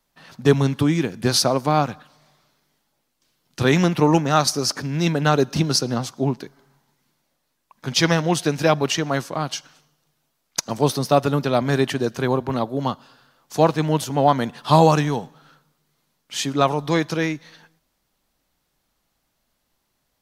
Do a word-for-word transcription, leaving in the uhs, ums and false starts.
de mântuire, de salvare. Trăim într-o lume astăzi când nimeni n-are timp să ne asculte. Când cei mai mulți te întreabă ce mai faci. Am fost în Statele Unite ale Americii de trei ori până acum. Foarte mulți oameni, how are you? Și la vreo doi, trei